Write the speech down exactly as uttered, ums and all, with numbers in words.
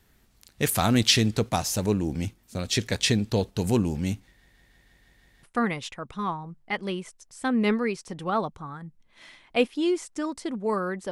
e fanno i cento passa volumi, sono circa centootto volumi. Furnished her palm, at least, some memories to dwell upon, a few stilted words